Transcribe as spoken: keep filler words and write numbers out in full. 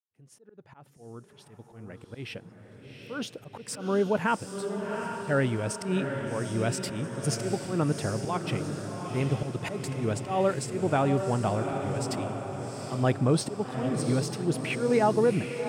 Consider the path forward for stablecoin regulation. First, a quick summary of what happened. Terra U S D, or U S T, was a stablecoin on the Terra blockchain. It aimed to hold a peg to the U S dollar, a stable value of one dollar per U S T. Unlike most stablecoins, U S T was purely algorithmic.